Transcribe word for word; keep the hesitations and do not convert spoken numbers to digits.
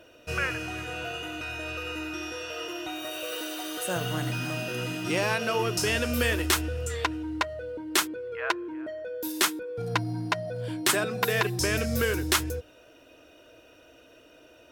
What's up, one and only? Yeah, I know it's been a minute. Yeah, yeah. Tell them that it's been a minute.